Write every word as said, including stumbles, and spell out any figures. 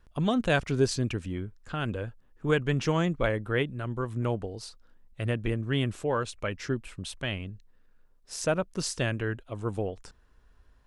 A month after this interview, Kanda, who had been joined by a great number of nobles and had been reinforced by troops from Spain, set up the standard of revolt.